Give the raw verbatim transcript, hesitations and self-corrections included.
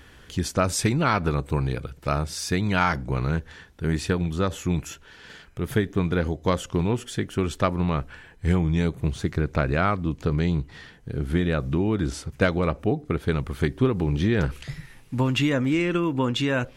que está sem nada na torneira, está sem água, né? Então esse é um dos assuntos. Prefeito André Rocossi conosco, sei que o senhor estava numa reunião com o secretariado, também eh, vereadores, até agora há pouco, prefeito na prefeitura, bom dia. Bom dia, Miro, bom dia